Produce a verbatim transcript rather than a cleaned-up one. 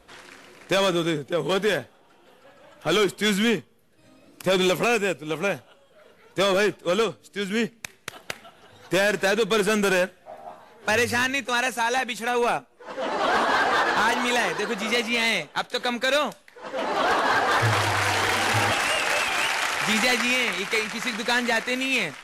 त्या बात होते त्या होते हेलो एक्सक्यूज मी त्या तू लफड़ा है तू लफड़ा है त्या भाई हेलो एक्सक्यूज मी त्यार त्या तो परेशान दर यार परेशान नहीं तुम्हारा साला बिछड़ा हुआ आज मिला है देखो जीजा जी आए अब तो कम करो जीजा जी हैं ये किसी दुकान जाते नहीं है